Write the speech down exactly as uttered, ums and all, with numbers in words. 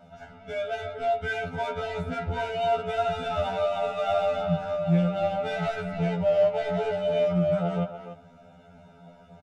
دلم را به خدا سپردم، یه نامه از که بابا بردم.